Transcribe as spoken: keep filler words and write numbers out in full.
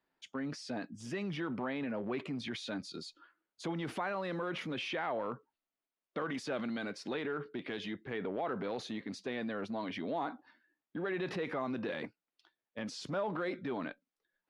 Spring scent zings your brain and awakens your senses. So when you finally emerge from the shower thirty-seven minutes later, because you pay the water bill so you can stay in there as long as you want, you're ready to take on the day and smell great doing it.